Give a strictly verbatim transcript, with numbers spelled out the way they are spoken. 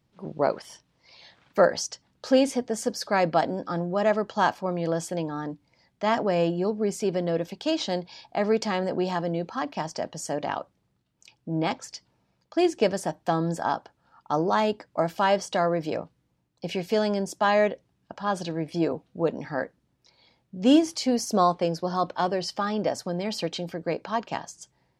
growth. First, please hit the subscribe button on whatever platform you're listening on. That way, you'll receive a notification every time that we have a new podcast episode out. Next, please give us a thumbs up, a like, or a five-star review. If you're feeling inspired, a positive review wouldn't hurt. These two small things will help others find us when they're searching for great podcasts.